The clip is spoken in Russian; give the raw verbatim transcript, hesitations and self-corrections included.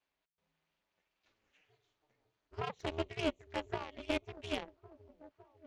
хороший медведь сказали я тебе